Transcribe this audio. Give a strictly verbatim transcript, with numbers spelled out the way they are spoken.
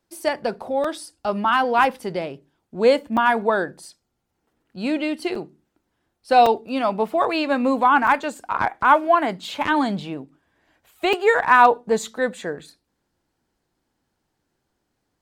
set the course of my life today with my words. You do too. So, you know, before we even move on, I just, I, I want to challenge you. Figure out the scriptures.